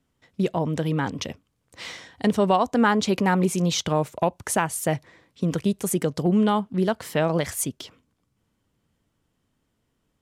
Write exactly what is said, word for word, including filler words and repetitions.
wie andere Menschen. Ein verwahrter Mensch hat nämlich seine Strafe abgesessen. Hinter Gitter sei er drum noch, weil er gefährlich sei.